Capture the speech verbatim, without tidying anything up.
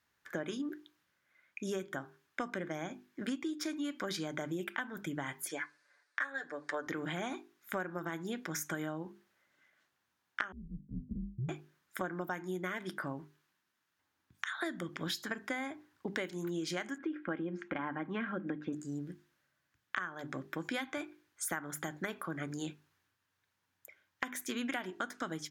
Ktorým? Je to po prvé vytýčenie požiadaviek a motivácia, alebo po druhé formovanie postojov, alebo formovanie návykov, alebo po štvrté upevnenie žiaducich foriem správania hodnotením, alebo po piate samostatné konanie. Ak ste vybrali odpoveď